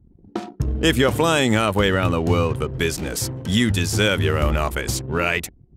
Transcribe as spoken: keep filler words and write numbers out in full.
If you're flying halfway around the world for business, you deserve your own office, right?